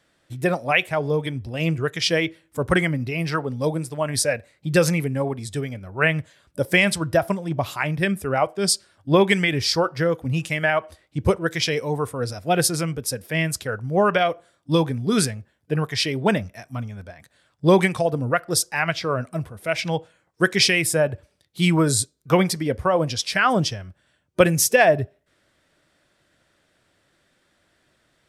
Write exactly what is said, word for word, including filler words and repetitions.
He didn't like how Logan blamed Ricochet for putting him in danger when Logan's the one who said he doesn't even know what he's doing in the ring. The fans were definitely behind him throughout this. Logan made a short joke when he came out. He put Ricochet over for his athleticism, but said fans cared more about Logan losing than Ricochet winning at Money in the Bank. Logan called him a reckless amateur and unprofessional. Ricochet said he was going to be a pro and just challenge him, but instead